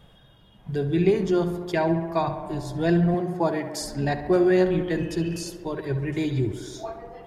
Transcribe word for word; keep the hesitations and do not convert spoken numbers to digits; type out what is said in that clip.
The village of Kiauka is well known for its lacquerware utensils for everyday use.